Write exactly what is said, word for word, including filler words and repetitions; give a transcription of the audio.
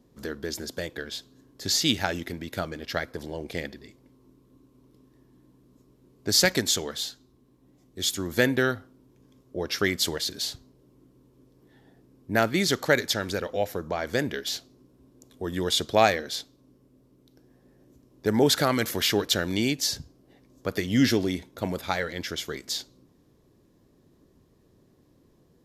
their business bankers to see how you can become an attractive loan candidate. The second source is through vendor or trade sources. Now, these are credit terms that are offered by vendors or your suppliers. They're most common for short-term needs, but they usually come with higher interest rates.